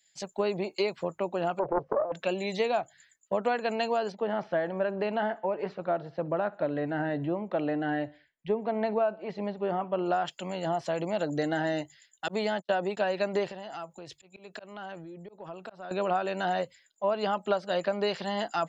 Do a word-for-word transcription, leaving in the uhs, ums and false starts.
से कोई भी एक फोटो को यहाँ पे फोटो ऐड कर लीजिएगा। फोटो ऐड करने के बाद इसको यहाँ साइड में रख देना है और इस प्रकार से इसे बड़ा कर लेना है, जूम कर लेना है। जूम करने के बाद इस इमेज को यहाँ पर लास्ट में यहाँ साइड में रख देना है। अभी यहाँ चाबी का आइकन देख रहे हैं, आपको इस पर क्लिक करना है, वीडियो को हल्का सा आगे बढ़ा लेना है और यहाँ प्लस का आइकन देख रहे हैं, आप